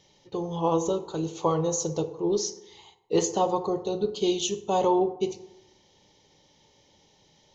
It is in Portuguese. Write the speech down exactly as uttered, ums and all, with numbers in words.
Tom Rosa, Califórnia, Santa Cruz, estava cortando queijo para o pit...